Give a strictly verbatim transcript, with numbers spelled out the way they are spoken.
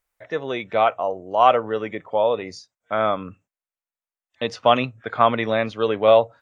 Actively got a lot of really good qualities. Um, it's funny. The comedy lands really well.